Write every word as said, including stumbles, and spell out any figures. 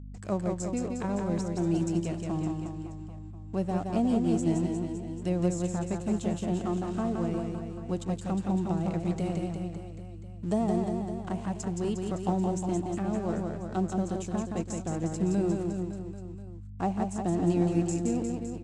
over two hours for me to get home. Without any reason, there was traffic congestion on the highway, which I come home by every day. Then, I had to wait for almost an hour until the traffic started to move. I had spent nearly two